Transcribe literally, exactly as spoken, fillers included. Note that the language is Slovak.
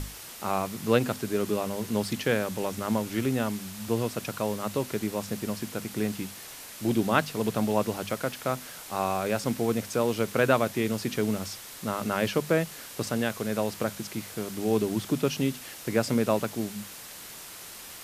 A Lenka vtedy robila nosiče a bola známa v Žiline a dlho sa čakalo na to, kedy vlastne tí nosiče tí klienti budú mať, lebo tam bola dlhá čakačka a ja som pôvodne chcel, že predávať tie nosiče u nás na, na e-shope. To sa nejako nedalo z praktických dôvodov uskutočniť, tak ja som jej dal takú